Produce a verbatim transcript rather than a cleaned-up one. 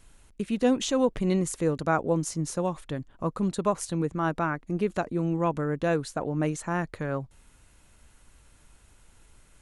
If you don't show up in Innisfield about once in so often, I'll come to Boston with my bag and give that young robber a dose that will make his hair curl.